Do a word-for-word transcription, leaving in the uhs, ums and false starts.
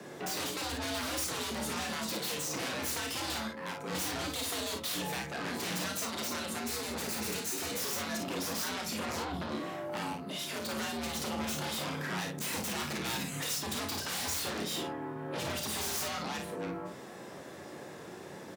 Ich könnte rein, wenn ich darüber spreche. Nein, es bedeutet alles für mich. Ich möchte für sie sorgen, einfach.